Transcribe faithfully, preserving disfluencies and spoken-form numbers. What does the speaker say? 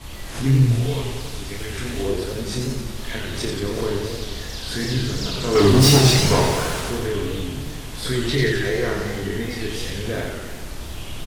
英国已经跟中国重新开始建交关系，所以日本拿到了一切情报都没有意义，所以这也才让人类学的前一代